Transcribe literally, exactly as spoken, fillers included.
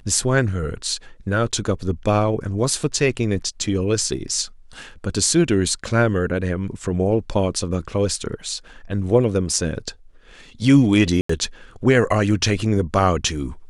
The swineherd now took up the bow and was for taking it to Ulysses. But the suitors clamored at him from all parts of the cloisters, and one of them said, "You idiot, where are you taking the bow to?